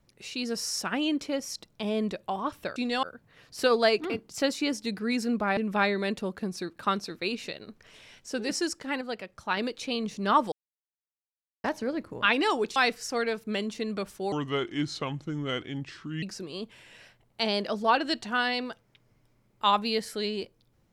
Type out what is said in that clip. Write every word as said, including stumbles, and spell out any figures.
She's a scientist and author. You know, so like mm. it says she has degrees in bio- environmental conser- conservation. So mm. this is kind of like a climate change novel. That's really cool. I know, which I've sort of mentioned before. That is something that intrigues me. And a lot of the time, obviously,